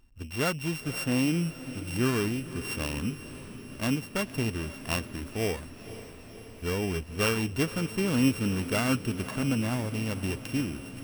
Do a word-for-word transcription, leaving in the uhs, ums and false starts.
The judge is the same, the jury the same, and the spectators as before, though with very different feelings in regard to the criminality of the accused.